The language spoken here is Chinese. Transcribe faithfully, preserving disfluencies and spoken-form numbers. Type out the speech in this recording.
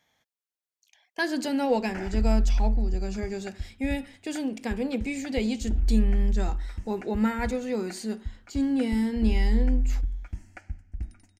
但是真的，我感觉这个炒股这个事儿，就是因为就是你感觉你必须得一直盯着。我我妈就是有一次，今年年初